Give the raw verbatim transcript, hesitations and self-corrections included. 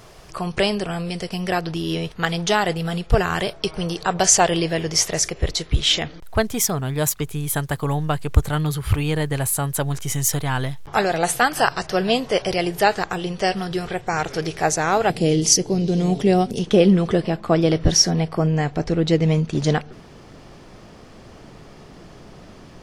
comprendere un ambiente che è in grado di maneggiare, di manipolare e quindi abbassare il livello di stress che percepisce. Quanti sono gli ospiti di Santa Colomba che potranno usufruire della stanza multisensoriale? Allora, la stanza attualmente è realizzata all'interno di un reparto di Casa Aura, che è il secondo nucleo e che è il nucleo che accoglie le persone con patologia dementigena.